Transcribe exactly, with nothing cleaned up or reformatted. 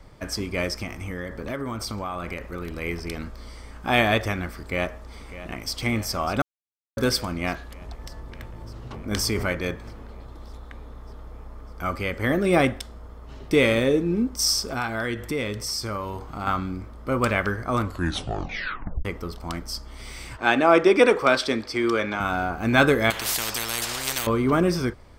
so you guys can't hear it, but every once in a while I get really lazy and I, I tend to forget. Nice chainsaw. I don't have this one yet. Let's see if I did. Okay, apparently I didn't, uh, or I did, so, um, but whatever, I'll increase one. Take those points. Uh, now, I did get a question, too, in uh, another episode. They're like, well, you know, you went into the